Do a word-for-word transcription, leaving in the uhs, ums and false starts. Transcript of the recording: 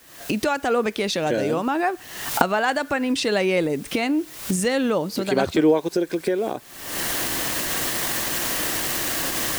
איתו אתה לא בקשר עד היום, אגב, אבל עד הפנים של הילד, כן? זה לא. כמעט כאילו רק רוצה לקלקלה.